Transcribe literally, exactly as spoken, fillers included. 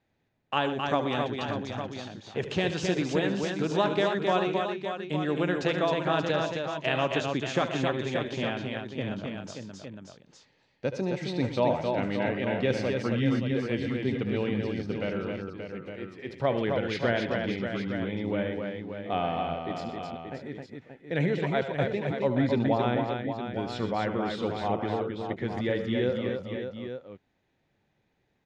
I will probably enter ten times. If Kansas City wins, good luck everybody in your winner-take-all contest, and I'll just be chucking everything I can in the millions. That's an interesting thought. I mean, I, I guess like for you, as you think the millions is the better, it's, it's probably a better strategy game for you anyway. Uh, it's, it's, it's, and here's what I, I think a reason why the Survivor is so popular is because the idea of